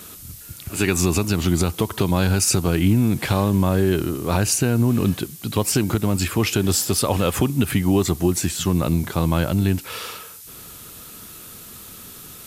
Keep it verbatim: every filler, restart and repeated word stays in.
Das ist ja ganz interessant, Sie haben schon gesagt, Doktor May heißt er bei Ihnen, Karl May heißt er nun und trotzdem könnte man sich vorstellen, dass das auch eine erfundene Figur ist, obwohl es sich schon an Karl May anlehnt.